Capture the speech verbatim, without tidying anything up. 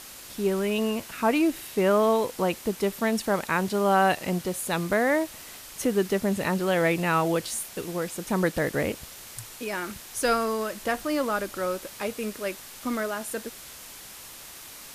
healing. How do you feel like the difference from Angela in December to the difference in Angela right now, which we're September third, right? Yeah. So definitely a lot of growth. I think like from our last episode,